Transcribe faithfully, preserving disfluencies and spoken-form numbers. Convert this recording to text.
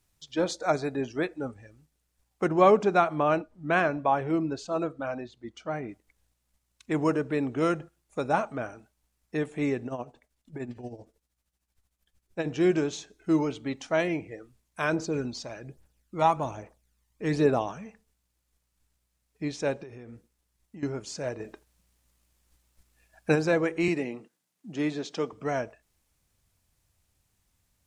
just as it is written of him. But woe to that man, man by whom the Son of Man is betrayed. It would have been good for that man if he had not been born." Then Judas, who was betraying him, answered and said, "Rabbi, is it I?" He said to him, "You have said it." And as they were eating, Jesus took bread.